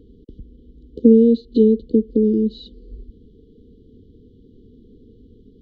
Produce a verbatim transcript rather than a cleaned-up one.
Класс, детка, класс.